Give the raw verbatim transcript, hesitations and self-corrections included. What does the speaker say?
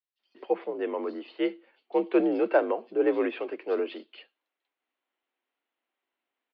profondément modifié compte tenu notamment de l'évolution technologique.